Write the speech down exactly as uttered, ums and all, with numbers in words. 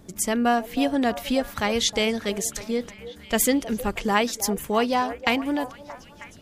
Dezember vierhundertvier freie Stellen registriert. Das sind im Vergleich zum Vorjahr hundertzweiundvierzig